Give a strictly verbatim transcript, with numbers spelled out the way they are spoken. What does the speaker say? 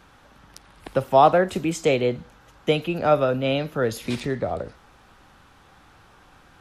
The father to be stated, thinking of a name for his future daughter.